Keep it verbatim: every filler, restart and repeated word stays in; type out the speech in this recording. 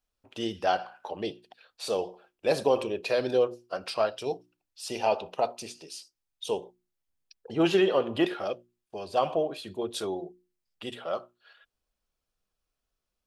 did that commit. So let's go to the terminal and try to see how to practice this. So usually on GitHub, for example, if you go to GitHub,